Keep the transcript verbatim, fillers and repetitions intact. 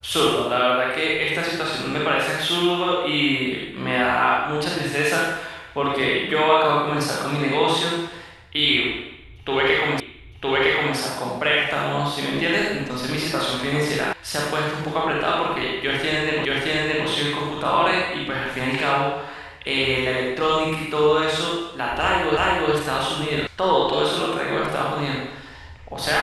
Absurdo, la verdad que esta situación me parece absurdo y me da mucha tristeza porque yo acabo de comenzar con mi negocio y tuve que, com- tuve que comenzar con préstamos, ¿sí me entiendes? Entonces mi situación financiera se ha puesto un poco apretada porque yo estoy en el, nego- yo estoy en el negocio de computadores y pues al fin y al cabo eh, la electrónica y todo eso la traigo, traigo de Estados Unidos. Todo, todo eso lo traigo de Estados Unidos. O sea,